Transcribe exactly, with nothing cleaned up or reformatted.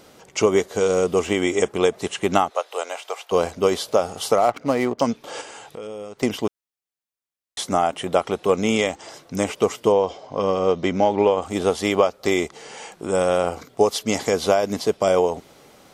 čovjek doživi epileptički napad. To je nešto što je doista strašno i u tom tim slučajevima znači, dakle to nije nešto što bi moglo izazivati podsmijehe zajednice, pa evo